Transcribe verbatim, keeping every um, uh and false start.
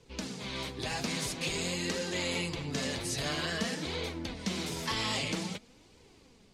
Life is killing the time.